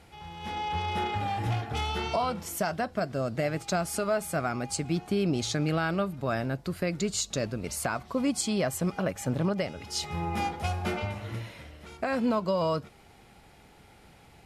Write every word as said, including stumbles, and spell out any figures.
Od sada pa do devet časova sa vama će biti Miša Milanov, Bojana Tufekđić, Čedomir Savković i ja sam Aleksandra Mladenović. E, mnogo